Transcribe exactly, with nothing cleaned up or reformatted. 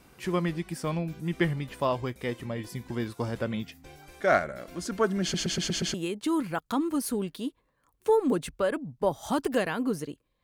Tive a minha dicção não me permite falar Ruecat mais de cinco vezes corretamente. Cara, você pode me... ये जो रकम वसूल की वो मुझ पर बहुत गरां गुजरी।